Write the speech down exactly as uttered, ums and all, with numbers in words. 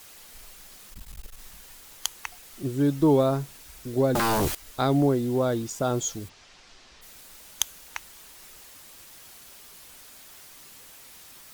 Zedoa gwali amwe iwa isansu.